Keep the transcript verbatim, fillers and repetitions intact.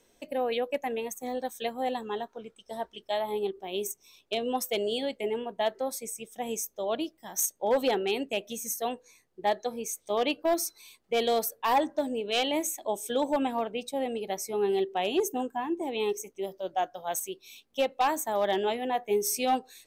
Creo yo que también este es el reflejo de las malas políticas aplicadas en el país. Hemos tenido y tenemos datos y cifras históricas, obviamente, aquí sí son datos históricos de los altos niveles o flujo, mejor dicho, de migración en el país. Nunca antes habían existido estos datos así. ¿Qué pasa ahora? No hay una atención